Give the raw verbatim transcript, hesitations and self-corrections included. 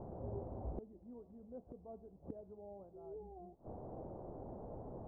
So you, you, you missed the budget and schedule, and uh, you, you